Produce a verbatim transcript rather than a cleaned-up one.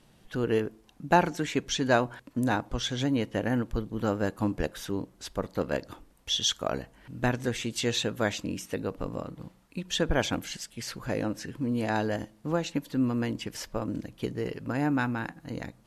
który bardzo się przydał na poszerzenie terenu pod budowę kompleksu sportowego przy szkole. Bardzo się cieszę właśnie i z tego powodu. I przepraszam wszystkich słuchających mnie, ale właśnie w tym momencie wspomnę, kiedy moja mama, jak